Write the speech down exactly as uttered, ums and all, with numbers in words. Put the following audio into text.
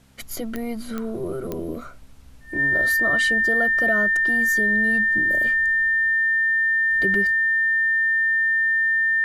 Chci být vzhůru. Nesnáším tyhle krátký zimní dny. Kdybych